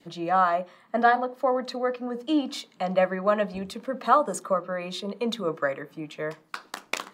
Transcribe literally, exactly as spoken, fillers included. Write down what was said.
G I, and I look forward to working with each and every one of you to propel this corporation into a brighter future.